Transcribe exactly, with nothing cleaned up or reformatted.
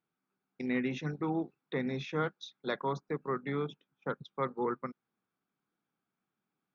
In addition to tennis shirts, Lacoste produced shirts for golfers.